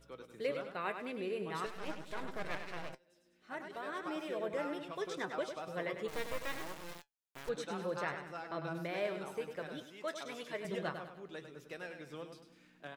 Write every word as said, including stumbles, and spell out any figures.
फ्लिपकार्ट ने मेरे नाक में दम कर रखा है। हर बार मेरे ऑर्डर में कुछ न कुछ गलत ही कर देता है। कुछ भी हो जाए, अब मैं उनसे कभी कुछ नहीं खरीदूंगा।